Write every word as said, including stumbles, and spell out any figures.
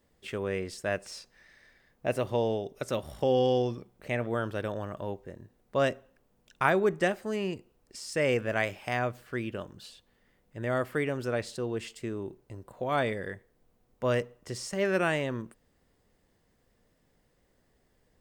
H O As, that's that's a whole that's a whole can of worms I don't want to open. But I would definitely say that I have freedoms, and there are freedoms that I still wish to inquire. But to say that I am